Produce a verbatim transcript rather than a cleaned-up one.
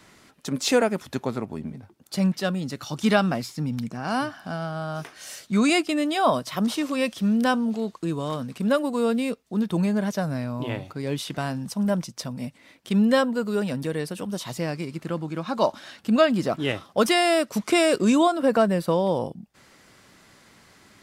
좀 치열하게 붙을 것으로 보입니다. 쟁점이 이제 거기란 말씀입니다. 아, 요 얘기는요. 잠시 후에 김남국 의원, 김남국 의원이 오늘 동행을 하잖아요. 예. 그 열 시 반 성남지청에. 김남국 의원 연결해서 좀 더 자세하게 얘기 들어보기로 하고. 김광일 기자. 예. 어제 국회의원회관에서